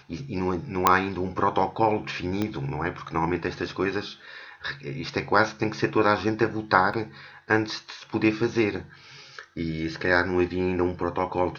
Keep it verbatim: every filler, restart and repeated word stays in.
e, e não, não há ainda um protocolo definido, não é? Porque normalmente estas coisas, isto é quase que tem que ser toda a gente a votar antes de se poder fazer. E se calhar não havia ainda um protocolo